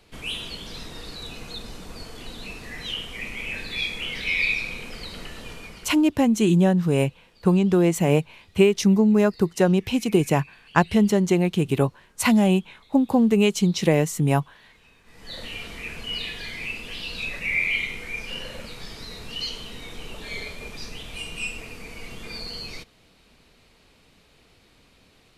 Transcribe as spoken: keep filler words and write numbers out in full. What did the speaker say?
창립한 지 이 년 후에 동인도회사의 대중국무역 독점이 폐지되자 아편 전쟁을 계기로 상하이, 홍콩 등에 진출하였으며